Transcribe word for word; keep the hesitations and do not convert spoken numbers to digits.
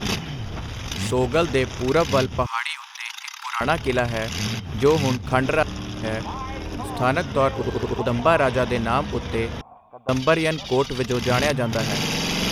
ਸੋਗਲ ਦੇ ਪੂਰਬ ਵੱਲ ਪਹਾੜੀ ਉੱਤੇ ਇੱਕ ਪੁਰਾਣਾ ਕਿਲ੍ਹਾ ਹੈ, ਜੋ ਹੁਣ ਖੰਡਰ ਹੈ। ਸਥਾਨਕ ਤੌਰ ਉੱਤੇ ਕਦੰਬਾ ਰਾਜਾ ਦੇ ਨਾਮ ਉੱਤੇ ਕਦੰਬਰਯਨ ਕੋਟ ਵਜੋਂ ਜਾਣਿਆ ਜਾਂਦਾ ਹੈ।